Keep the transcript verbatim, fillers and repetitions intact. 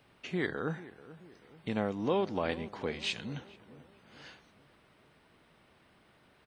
Here, in our load line equation,